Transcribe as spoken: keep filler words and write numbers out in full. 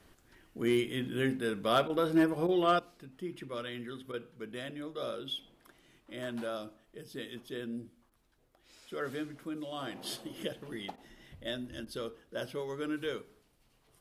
We it, the Bible doesn't have a whole lot to teach about angels, but but Daniel does, and uh, it's it's in sort of in between the lines. You got to read, and and so that's what we're going to do.